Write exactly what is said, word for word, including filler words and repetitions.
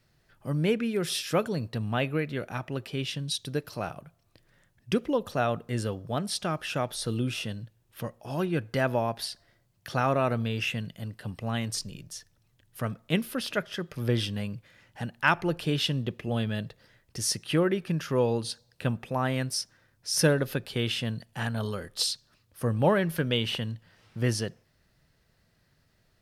Or maybe you're struggling to migrate your applications to the cloud. Duplo Cloud is a one-stop shop solution for all your DevOps, cloud automation, and compliance needs. From infrastructure provisioning and application deployment to security controls, compliance, certification, and alerts. For more information, visit